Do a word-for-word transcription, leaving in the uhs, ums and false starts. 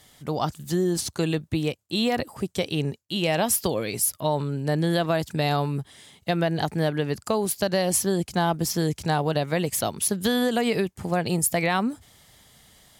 då att vi skulle be er skicka in era stories om när ni har varit med om ja, men att ni har blivit ghostade, svikna, besvikna, whatever liksom. Så vi la ju ut på vår Instagram